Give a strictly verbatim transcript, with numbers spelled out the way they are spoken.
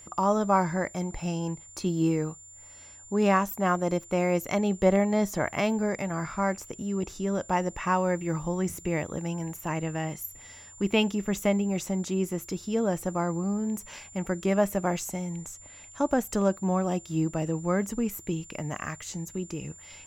all of our hurt and pain to you. We ask now that if there is any bitterness or anger in our hearts, that you would heal it by the power of your Holy Spirit living inside of us. We thank you for sending your son Jesus to heal us of our wounds and forgive us of our sins. Help us to look more like you by the words we speak and the actions we do.